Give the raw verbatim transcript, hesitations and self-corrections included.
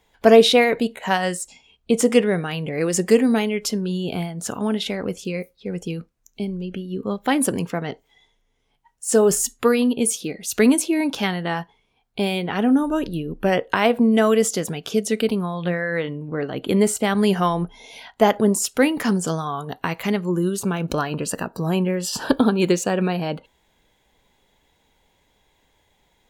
But I share it because it's a good reminder. It was a good reminder to me, and so I want to share it with here, here with you, and maybe you will find something from it. So spring is here. Spring is here in Canada, and I don't know about you, but I've noticed as my kids are getting older and we're like in this family home that when spring comes along, I kind of lose my blinders. I got blinders on either side of my head.